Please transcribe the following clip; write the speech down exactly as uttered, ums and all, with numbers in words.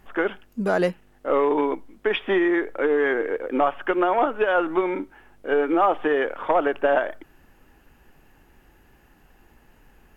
اسکر بله پشتی ناسکر نمازی از بوم ناس خالته